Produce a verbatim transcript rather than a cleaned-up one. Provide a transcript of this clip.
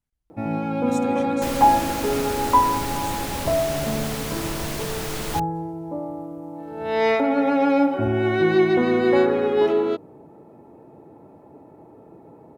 The station is...